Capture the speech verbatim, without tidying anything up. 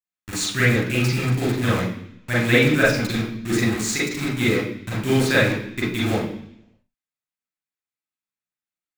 In the spring of eighteen forty-nine, when Lady Blessington was in its sixtieth year and D'Orsay fifty-one.